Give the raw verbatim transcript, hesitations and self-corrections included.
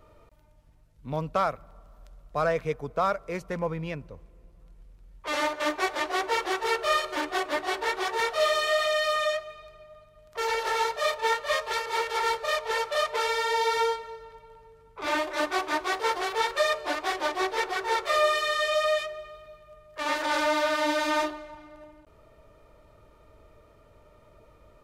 Montar para ejecutar este movimiento.